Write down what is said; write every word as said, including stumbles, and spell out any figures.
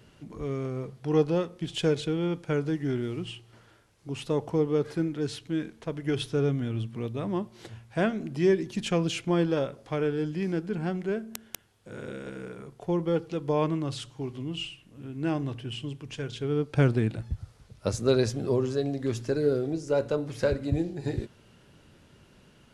Burada bir çerçeve ve perde görüyoruz. Gustav Courbet'in resmi tabii gösteremiyoruz burada ama hem diğer iki çalışmayla paralelliği nedir hem de e, Courbet'le bağını nasıl kurdunuz? E, ne anlatıyorsunuz bu çerçeve ve perdeyle? Aslında resmin orijinalini gösteremememiz zaten bu serginin